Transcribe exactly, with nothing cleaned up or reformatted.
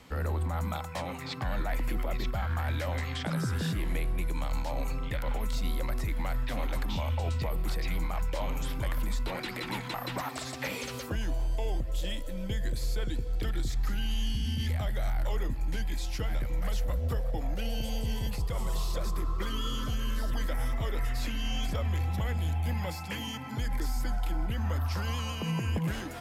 That was my, my own. Unlike people, I be by my loan. I done see shit make nigga my moan. Dapper O G, I'ma take my tone. Like a mud old bug, bitch, I need my bones. Like a Flintstone, nigga, need my rocks. Ayy. Real O G niggas selling through the screen. I got all them niggas tryna match my purple mix. Stomach shots, they bleed. We got all the cheese. I make money in my sleep. Niggas sinking in my dream. Real